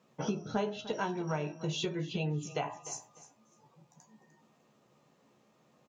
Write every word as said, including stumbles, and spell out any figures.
He pledged to underwrite the Sugar King's debts.